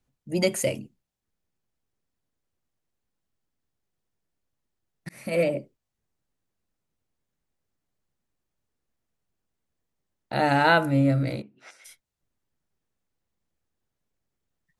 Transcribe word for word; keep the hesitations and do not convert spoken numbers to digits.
Vida que segue. É. Ah, amém, amém.